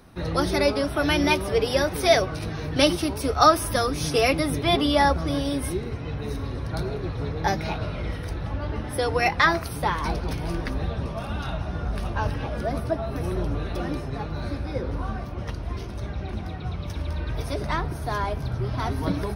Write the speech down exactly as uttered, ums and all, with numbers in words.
what should I do for my next video too. Make sure to also share this video, please. Okay, so we're outside. Okay, let's look for some fun stuff to do. This is outside. We have some